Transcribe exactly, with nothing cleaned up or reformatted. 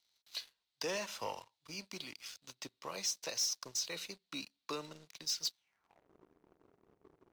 Therefore, we believe that the price test can safely be permanently suspended.